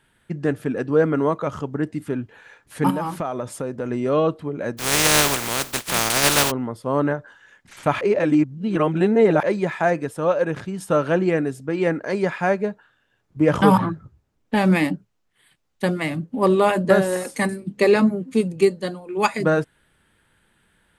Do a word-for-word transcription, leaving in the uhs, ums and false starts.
جدا في الأدوية من واقع خبرتي في ال... في اه. اللفة على الصيدليات والأدوية والمواد الفعالة والمصانع. فحقيقة اللي يبني رمل أي حاجة سواء رخيصة غالية نسبيا أي حاجة بياخدها. اه. تمام. تمام والله، ده بس كان كلام مفيد جدا، والواحد بس